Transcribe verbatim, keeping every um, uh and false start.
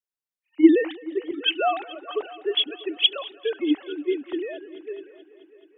Viele, viele im Schlaf konnten sich mit dem Stoff berieseln, den sie